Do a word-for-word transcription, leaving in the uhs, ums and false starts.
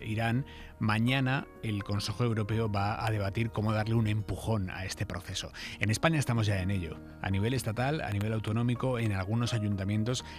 Irán, mañana el Consejo Europeo va a debatir cómo darle un empujón a este proceso. En España estamos ya en ello. A nivel estatal, a nivel autonómico, en algunos ayuntamientos